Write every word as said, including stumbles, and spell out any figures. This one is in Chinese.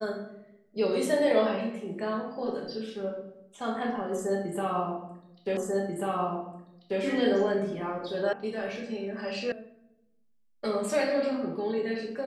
有一些内容还是挺干货的，就是像探讨一些比较学一些比较学术类的问题啊，我觉得一短视频还是嗯，虽然说这种很功利，但是更